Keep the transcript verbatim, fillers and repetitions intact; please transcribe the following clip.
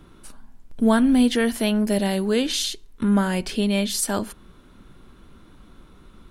One major thing that I wish my teenage self